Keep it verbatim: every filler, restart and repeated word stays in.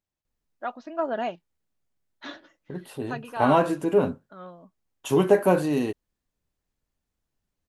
라고 생각을 해. 그렇지. 자기가, 강아지들은 어, 죽을 때까지